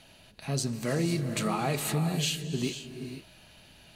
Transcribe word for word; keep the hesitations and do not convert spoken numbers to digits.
has a very dry finish. The